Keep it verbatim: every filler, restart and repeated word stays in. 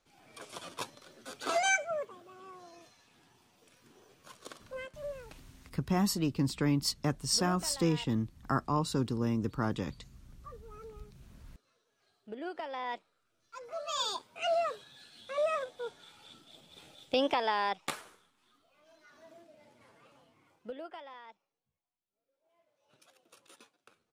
Capacity constraints at the South Station are also delaying the project. Blue color. Pink color. Blue color.